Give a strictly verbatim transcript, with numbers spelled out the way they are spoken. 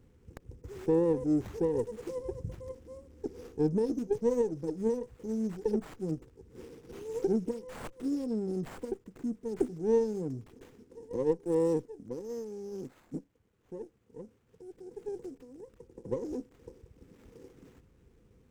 serve yourself. It may be cold, but yet freeze instantly. We've got skin and stuff to keep us warm. Okay, bye. What? What? Bye.